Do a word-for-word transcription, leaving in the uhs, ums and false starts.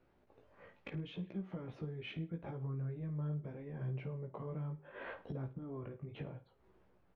که به شکل فرسایشی به توانایی من برای انجام کارم لطمه وارد می‌کرد.